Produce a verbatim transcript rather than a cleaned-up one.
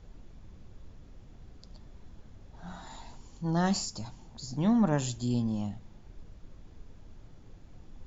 настя с днем рождения